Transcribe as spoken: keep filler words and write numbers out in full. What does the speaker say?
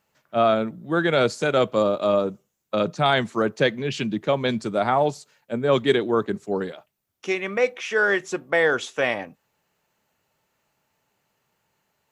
Uh, we're going to set up a, a, a time for a technician to come into the house, and they'll get it working for you. Can you make sure it's a Bears fan?